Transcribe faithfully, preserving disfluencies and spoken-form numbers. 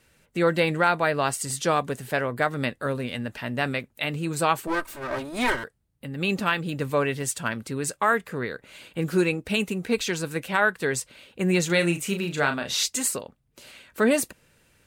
The ordained rabbi lost his job with the federal government early in the pandemic, and he was off work for a year. In the meantime, he devoted his time to his art career, including painting pictures of the characters in the Israeli T V drama Shtisel. For his